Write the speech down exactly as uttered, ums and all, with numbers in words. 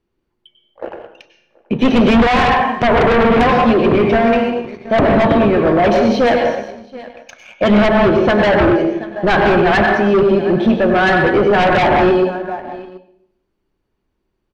If you can do that, that will really help you in your journey. That will help you in your relationships. It'll help you if somebody's not being nice to you, if you can keep in mind that it's not about you.